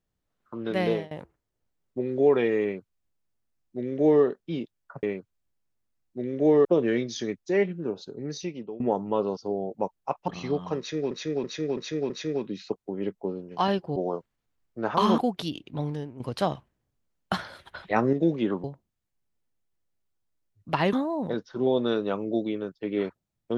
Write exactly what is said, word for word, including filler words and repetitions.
갔는데 네. 몽골에 몽골이 네, 몽골 여행지 중에 제일 힘들었어요. 음식이 너무 안 맞아서 막 아파 귀국한 아, 친구 친구 친구 친구 친구도 있었고 이랬거든요. 아이고. 먹어요. 근데 아, 한국 고기 먹는 거죠? 양고기를 어, 말, 어, 먹어서 들어오는 양고기는 되게